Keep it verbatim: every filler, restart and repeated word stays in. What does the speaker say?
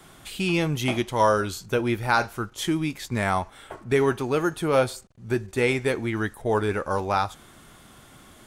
P M G guitars that we've had for two weeks now. They were delivered to us the day that we recorded our last